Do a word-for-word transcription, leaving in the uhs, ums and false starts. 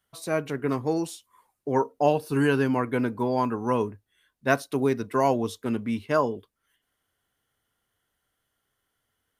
sides are going to host, or all three of them are going to go on the road. That's the way the draw was going to be held.